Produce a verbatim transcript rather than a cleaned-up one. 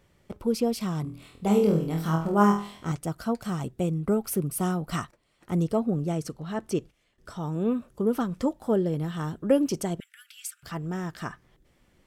ผู้เชี่ยวชาญได้เลยนะคะเพราะว่าอาจจะเข้าข่ายเป็นโรคซึมเศร้าค่ะอันนี้ก็ห่วงใยสุขภาพจิตของคุณผู้ฟังทุกคนเลยนะคะเรื่องจิตใจเป็นเรื่องที่สำคัญมากค่ะ